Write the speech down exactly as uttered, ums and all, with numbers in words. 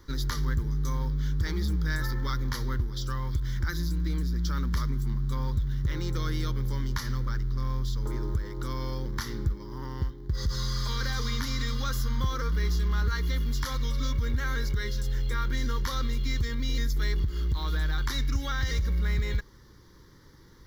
Stuck, where do I go? Pay me some past to walking, but where do I stroll? I see some demons, they tryna block me from my goal. Any door he open for me, can't nobody close. So either way it go, I'm in the home. All that we needed was some motivation. My life came from struggles, good, but now it's gracious. God been above me, giving me his favor. All that I've been through, I ain't complaining.